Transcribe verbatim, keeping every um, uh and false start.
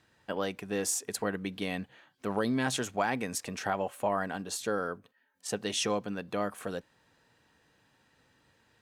like this, it's where to begin. The ringmaster's wagons can travel far and undisturbed, except they show up in the dark for the